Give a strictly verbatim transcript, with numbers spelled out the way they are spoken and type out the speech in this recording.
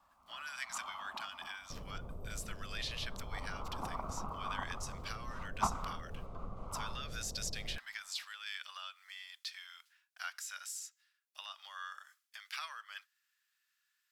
One of the things that we worked on is what is the relationship that we have to things, whether it's empowered or disempowered. So I love this distinction because it's really allowed me to access a lot more empowerment.